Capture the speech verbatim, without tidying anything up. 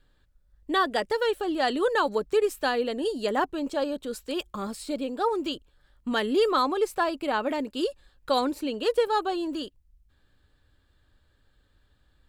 నా గత వైఫల్యాలు నా ఒత్తిడి స్థాయిలని ఎలా పెంచాయో చూస్తే ఆశ్చర్యంగా ఉంది. మళ్ళీ మామూలు స్థాయికి రావడానికి కౌన్సెలింగే జవాబయింది.